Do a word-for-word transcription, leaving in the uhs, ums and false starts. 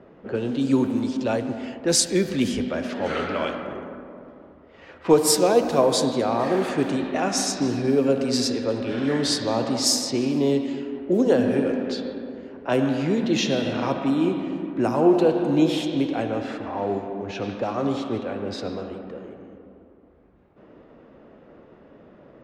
können die Juden nicht leiden, das Übliche bei frommen Leuten. Vor zweitausend Jahren für die ersten Hörer dieses Evangeliums war die Szene unerhört. Ein jüdischer Rabbi plaudert nicht mit einer Frau und schon gar nicht mit einer Samariterin.